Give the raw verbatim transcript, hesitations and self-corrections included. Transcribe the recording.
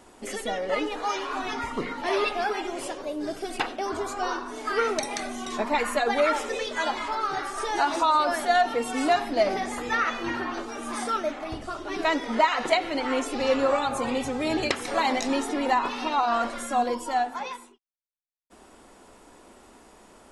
necessarily. Couldn't paint it on like a liquid or something because it will just go through it. Okay, so but with it has to be on a hard surface. A hard surface, lovely. Because that you could be it's solid, but you can't paint it. That definitely needs to be in your answer. You need to really explain that it needs to be that hard, solid surface.